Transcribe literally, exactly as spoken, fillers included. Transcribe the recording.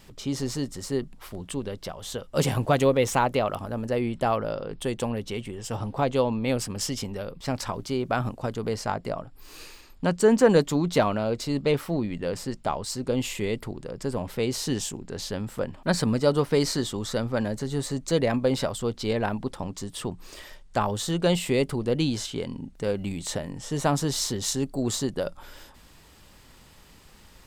其实是只是辅助的角色，而且很快就会被杀掉了。他们在遇到了最终的结局的时候，很快就没有什么事情的，像草芥一般，很快就被杀掉了。那真正的主角呢，其实被赋予的是导师跟学徒的这种非世俗的身份。那什么叫做非世俗身份呢？这就是这两本小说截然不同之处。导师跟学徒的历险的旅程，事实上是史诗故事的